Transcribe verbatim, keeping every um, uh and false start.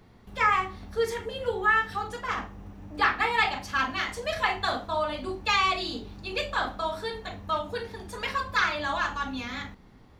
แกคือฉันไม่รู้ว่าเขาจะแบบอยากได้อะไรกับฉันน่ะฉันไม่เคยเติบโตเลยดูแกดิยังได้เติบโตขึ้นเติบโตขึ้นฉันไม่เข้าใจแล้วอะตอนเนี้ย